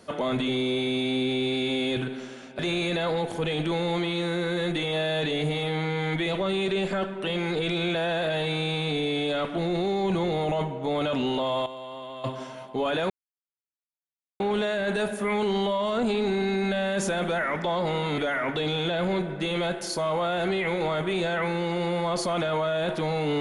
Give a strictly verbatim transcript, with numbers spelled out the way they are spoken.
قدير الذين أخرجوا من ديارهم بغير حق إلا أن يقولوا ربنا الله ولولا دفع الله الناس بعضهم بعض لهدمت صوامع وبيع وصلوات